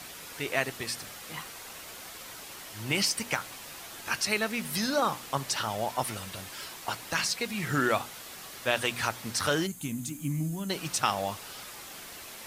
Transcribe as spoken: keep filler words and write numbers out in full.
Det er det bedste. Ja. Næste gang, der taler vi videre om Tower of London. Og der skal vi høre, hvad Richard den tredje gemte i murene i Tower.